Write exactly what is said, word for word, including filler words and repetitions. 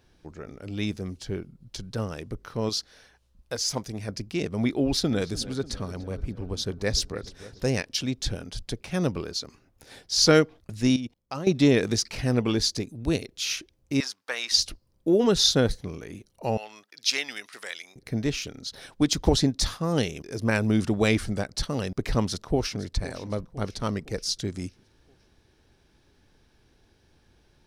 children and leave them to, to die because uh, something had to give. And we also know this was a time where people were so desperate, they actually turned to cannibalism. So the idea of this cannibalistic witch is based almost certainly on genuine prevailing conditions, which of course in time, as man moved away from that time, becomes a cautionary tale by, by the time it gets to the